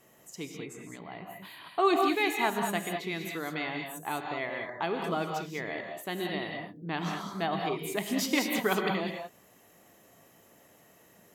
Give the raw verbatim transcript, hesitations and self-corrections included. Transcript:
take place in real life. Oh, if you guys have a second chance romance out there, I would love to hear it. Send it in. Mel, Mel hates second chance romance.